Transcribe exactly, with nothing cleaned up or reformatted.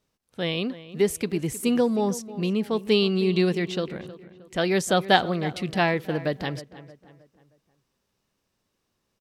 Lane, this could be the single most meaningful thing you do with your children. Tell yourself that when you're too tired for the bedtime.